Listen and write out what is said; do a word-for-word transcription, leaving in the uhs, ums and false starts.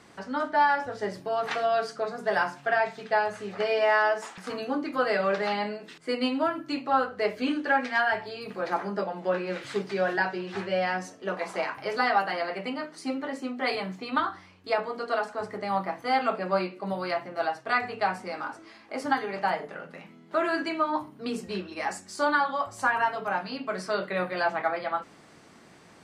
Las notas, los esbozos, cosas de las prácticas, ideas, sin ningún tipo de orden, sin ningún tipo de filtro ni nada aquí, pues apunto con boli, sucio, lápiz, ideas, lo que sea. Es la de batalla, la que tengo siempre, siempre ahí encima y apunto todas las cosas que tengo que hacer, lo que voy, cómo voy haciendo las prácticas y demás. Es una libreta del trote. Por último, mis Biblias. Son algo sagrado para mí, por eso creo que las acabé llamando